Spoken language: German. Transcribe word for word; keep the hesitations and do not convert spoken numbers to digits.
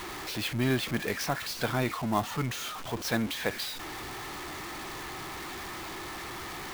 Milch mit exakt drei Komma fünf Prozent Fett.